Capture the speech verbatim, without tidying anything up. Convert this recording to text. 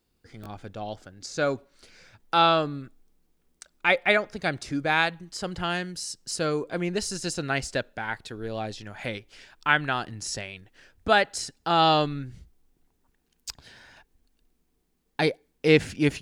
working off a dolphin. So um, I, I don't think I'm too bad sometimes. So, I mean, this is just a nice step back to realize, you know, hey, I'm not insane. But um, I if if